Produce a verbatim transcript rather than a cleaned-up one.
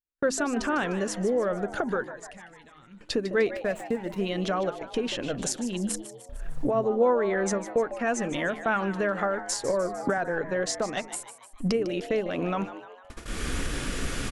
For some time, this war of the cupboard was carried on, to the great festivity and jollification of the Swedes, while the warriors of Fort Casimir found their hearts, or rather their stomachs, daily failing them.